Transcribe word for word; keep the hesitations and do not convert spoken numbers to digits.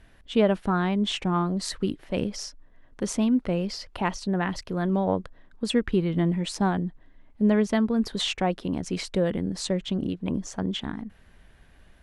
She had a fine, strong, sweet face. The same face, cast in a masculine mold, was repeated in her son, and the resemblance was striking as he stood in the searching evening sunshine.